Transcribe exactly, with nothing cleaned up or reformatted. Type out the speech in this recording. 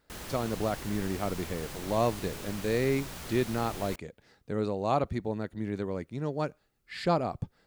telling the black community how to behave. Loved it. And they did not like it. There was a lot of people in that community that were like, you know what? Shut up.